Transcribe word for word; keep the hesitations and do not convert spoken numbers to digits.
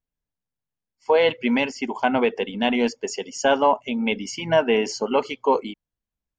Fue el primer cirujano veterinario especializado en medicina de zoológico y